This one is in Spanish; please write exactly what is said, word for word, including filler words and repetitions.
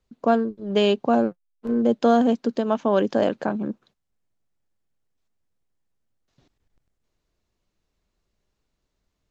¿Cuál de cuál de todas es tu tema favorito de Arcángel?